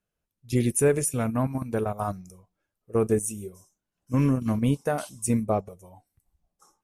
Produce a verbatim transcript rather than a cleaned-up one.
Ĝi ricevis la nomon de la lando, Rodezio, nun nomita Zimbabvo.